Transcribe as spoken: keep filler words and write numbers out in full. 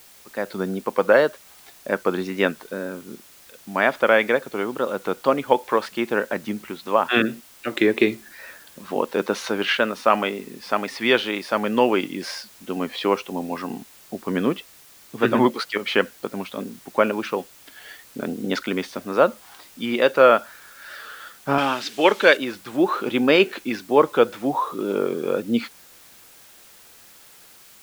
пока туда не попадает под резидент. Моя вторая игра, которую я выбрал, это Tony Hawk Pro Skater один плюс два. Окей, mm. окей. Okay, okay. Вот, это совершенно самый, самый свежий и самый новый из, думаю, всего, что мы можем упомянуть в этом mm-hmm. выпуске вообще, потому что он буквально вышел несколько месяцев назад. И это а, сборка из двух, ремейк и сборка двух э, одних